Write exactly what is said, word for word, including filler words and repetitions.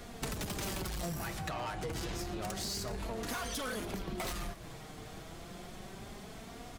Oh my god, this is, you are so cold. Capture it!